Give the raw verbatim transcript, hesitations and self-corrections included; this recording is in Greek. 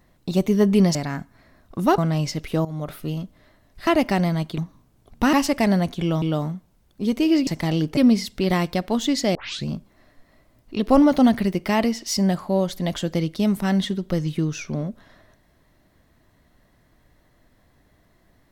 γιατί δεν την εστερά. Βάω να είσαι πιο όμορφη. Χάρε κανένα κιλό. Πάσε κανένα κιλό. Γιατί έχεις σε καλύτερη εμείς σπυράκια, πώς είσαι έξι. Λοιπόν, με το να κριτικάρεις συνεχώς την εξωτερική εμφάνιση του παιδιού σου,